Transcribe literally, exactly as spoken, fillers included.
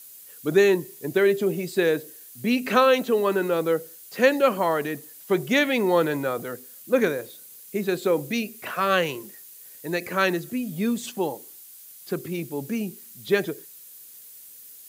But then in thirty-two, he says, be kind to one another, tenderhearted, forgiving one another. Look at this. He says, so be kind. And that kindness, be useful to people. Be gentle.